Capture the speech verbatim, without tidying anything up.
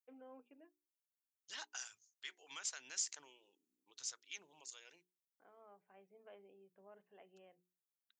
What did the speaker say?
إنه كده؟ لأ، بيبقوا مثلًا ناس كانوا متسابقين وهُم صغيّرين. آه، فعايزين بقى ي يتوارث الأجيال.